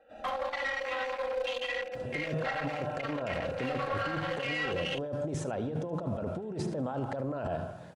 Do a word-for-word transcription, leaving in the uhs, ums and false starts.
तुम्हें कारोबार करना है, तुम्हें तरकीब करनी है, तुम्हें अपनी सलाहियतों का भरपूर इस्तेमाल करना है।